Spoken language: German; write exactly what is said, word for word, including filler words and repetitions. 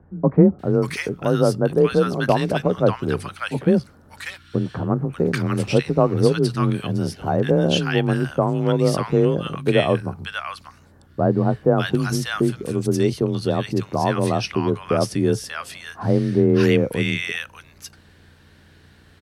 Okay, also, okay, also als Medley und damit erfolgreich gewesen. Okay. Okay. Und kann man verstehen. Kann man das heutzutage hört, ist eine, eine Scheibe, wo man nicht sagen würde, okay, okay, bitte ausmachen. Bitte ausmachen. Weil du hast ja Weil fünfundsiebzig ja oder so die Richtung sehr viel Schlagerlastiges, sehr viel Heimweh und